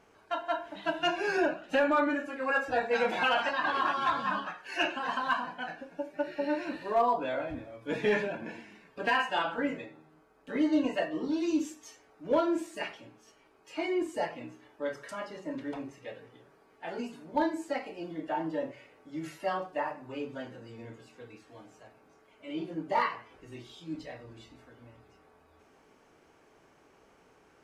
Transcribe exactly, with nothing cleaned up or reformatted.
제 mami took it when it's like think about it. We're all there, I know. But that's not breathing. Breathing is at least one second, ten seconds, where it's conscious and breathing together here. At least one second in your danjan, you felt that wavelength of the universe for at least one second. And even that is a huge evolution for humanity.